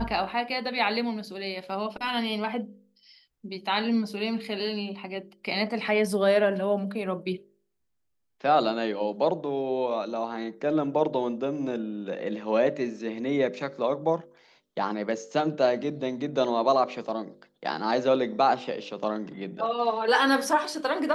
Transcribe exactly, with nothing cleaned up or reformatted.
او حاجه كده، ده بيعلمه المسؤوليه. فهو فعلا يعني الواحد بيتعلم المسؤوليه من خلال الحاجات، الكائنات الحيه الصغيره اللي هو ممكن يربيها. فعلا ايوه. وبرضه لو هنتكلم برضه من ضمن ال- الهوايات الذهنيه بشكل اكبر، يعني بستمتع جدا جدا وانا بلعب شطرنج. يعني عايز اقول لك بعشق الشطرنج جدا. اه لا، انا بصراحه الشطرنج